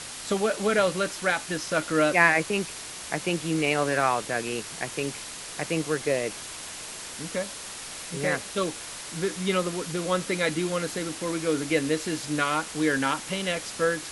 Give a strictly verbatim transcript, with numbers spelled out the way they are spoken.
So what what else? Let's wrap this sucker up. Yeah, I think I think you nailed it all, Dougie. I think I think we're good. Okay. Okay. Yeah. So, the, you know, the the one thing I do want to say before we go is, again, this is not we are not pain experts.